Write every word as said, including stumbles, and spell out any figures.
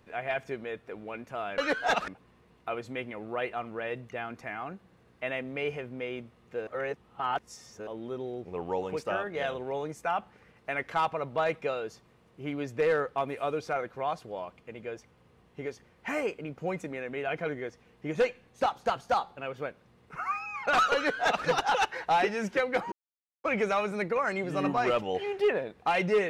I have to admit that one time I was making a right on red downtown, and I may have made the earth hots a little the rolling quicker. Stop. Yeah, yeah, a little rolling stop. And a cop on a bike goes, he was there on the other side of the crosswalk, and he goes, he goes, hey, and he points at me, and I made eye contact. He goes, he goes, hey, stop, stop, stop, and I just went. I just kept going because I was in the car and he was you on a bike. Rebel. You didn't. I did.